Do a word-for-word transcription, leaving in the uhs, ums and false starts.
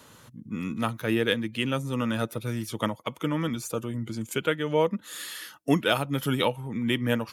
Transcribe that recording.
nach dem Karriereende gehen lassen, sondern er hat tatsächlich sogar noch abgenommen, ist dadurch ein bisschen fitter geworden. Und er hat natürlich auch nebenher noch